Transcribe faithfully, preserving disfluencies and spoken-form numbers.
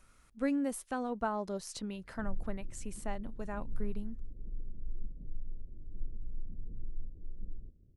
"Bring this fellow Baldos to me, Colonel Quinnox," he said, without greeting.